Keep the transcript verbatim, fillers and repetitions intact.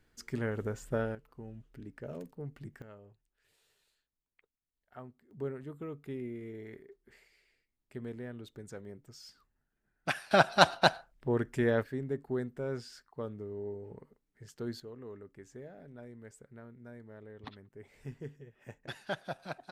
Es que la verdad está complicado, complicado. Aunque, bueno, yo creo que que me lean los pensamientos. Porque a fin de cuentas, cuando estoy solo o lo que sea, nadie me está- na- nadie me va a leer la mente.